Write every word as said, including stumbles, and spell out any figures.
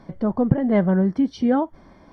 comprendevano il T C O